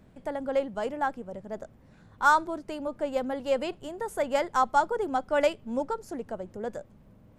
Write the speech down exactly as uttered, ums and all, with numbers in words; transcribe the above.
தளங்களில் வைரலாகி வருகிறது. ஆம்பூர் திமுக எம்எல்ஏவின் இந்த செயல் அப்பகுதி மக்களை முகம் சுளிக்க வைத்துள்ளது.